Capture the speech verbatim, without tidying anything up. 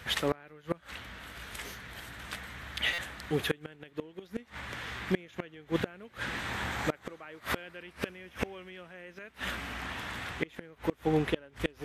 a városba. Úgyhogy mennek dolgozni. Mi is megyünk utánuk. Megpróbáljuk felderíteni, hogy hol mi a helyzet. És még akkor fogunk jelentkezni.